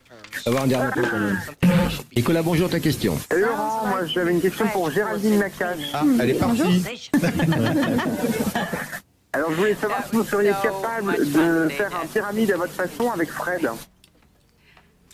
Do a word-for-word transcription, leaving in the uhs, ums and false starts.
Avoir un dernier peu quand même. Nicolas, bonjour, ta question. Salut Laurent, moi j'avais une question pour Géraldine Nakache. Ah, elle est partie. Alors je voulais savoir si vous seriez capable de faire un pyramide à votre façon avec Fred.